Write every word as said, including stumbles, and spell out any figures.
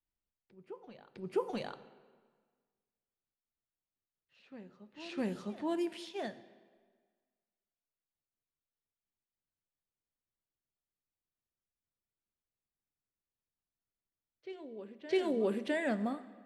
不重要，不重要。水和玻璃水和玻璃片。这个我是真这个我是真人吗？